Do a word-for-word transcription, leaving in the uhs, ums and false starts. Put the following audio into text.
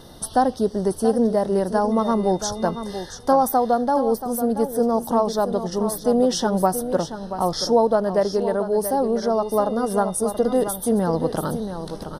кепілді тегін дәрілерді алмаған болып шықты. Талас ауданында осыныз медициналық құрал жабдық жұмыс істемей шаң басып тұр. Ал Шу ауданы дәрігерлері болса өз жалақыларына заңсыз түрде үстеме алып отырған.